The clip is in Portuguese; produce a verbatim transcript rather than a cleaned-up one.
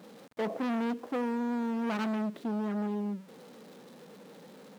Eu comi com ramen que minha mãe